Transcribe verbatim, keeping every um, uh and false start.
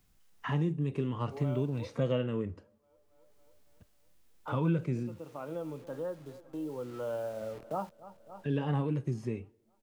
هندمج المهارتين دول وبص ونشتغل انا وانت. هقول لك انت إز... ترفع لنا المنتجات بس ولا صح؟ لا، انا هقول لك ازاي.